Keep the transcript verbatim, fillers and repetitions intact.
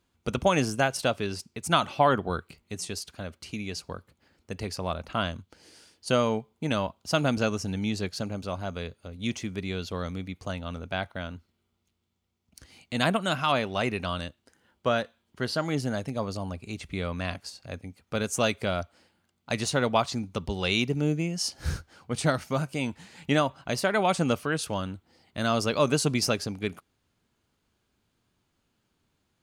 But the point is, is that stuff is, it's not hard work. It's just kind of tedious work that takes a lot of time. So, you know, sometimes I listen to music. Sometimes I'll have a, a YouTube videos or a movie playing on in the background. And I don't know how I lighted on it, but for some reason, I think I was on like H B O Max, I think. But it's like, uh, I just started watching the Blade movies, which are fucking, you know, I started watching the first one and I was like, oh, this will be like some good